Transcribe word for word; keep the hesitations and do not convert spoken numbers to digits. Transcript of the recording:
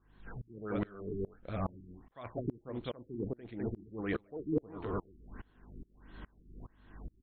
whether we're um, processing from something we're thinking is really important, or